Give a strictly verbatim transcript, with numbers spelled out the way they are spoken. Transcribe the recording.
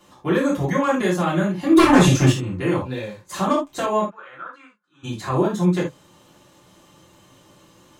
원래 그 도경환 대사는 행정고시 출신인데요. 네. 산업자원 에너지 자원 정책